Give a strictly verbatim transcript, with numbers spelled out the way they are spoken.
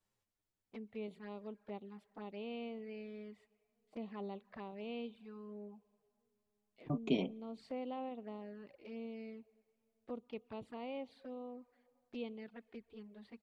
Empieza a golpear las paredes, se jala el cabello. Ok, No sé la verdad eh, por qué pasa eso. Viene repitiéndose